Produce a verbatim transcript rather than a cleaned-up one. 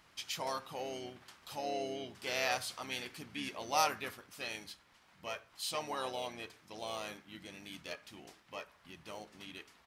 charcoal, coal, gas. I mean, it could be a lot of different things, but somewhere along the, the line, you're going to need that tool, but you don't need it